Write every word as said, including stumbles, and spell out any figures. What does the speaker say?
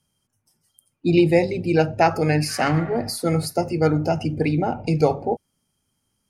I livelli di lattato nel sangue sono stati valutati prima e dopo